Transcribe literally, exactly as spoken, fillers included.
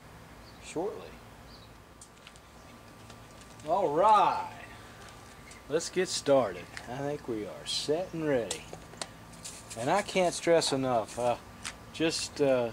shortly. All right, let's get started. I think we are set and ready. And I can't stress enough, uh, just uh,